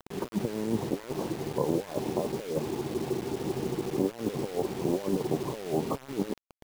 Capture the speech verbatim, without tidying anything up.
But what? I'll tell you. Wonderful, wonderful cold.